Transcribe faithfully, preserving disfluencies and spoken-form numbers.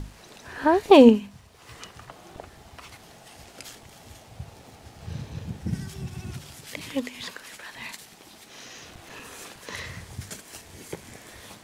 Hi. There, there's